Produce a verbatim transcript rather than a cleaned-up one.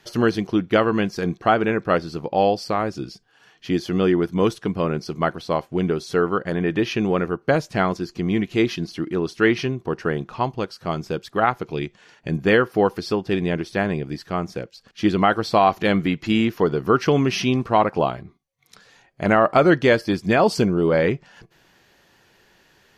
Customers include governments and private enterprises of all sizes. She is familiar with most components of Microsoft Windows Server, and in addition, one of her best talents is communications through illustration, portraying complex concepts graphically, and therefore facilitating the understanding of these concepts. She is a Microsoft M V P for the Virtual Machine product line. And our other guest is Nelson Rouet.